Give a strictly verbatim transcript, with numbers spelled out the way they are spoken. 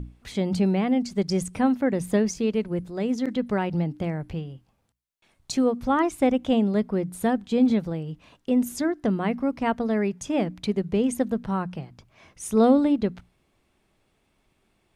to manage the discomfort associated with laser debridement therapy. To apply Ceticaine liquid subgingivally, insert the microcapillary tip to the base of the pocket. Slowly dep-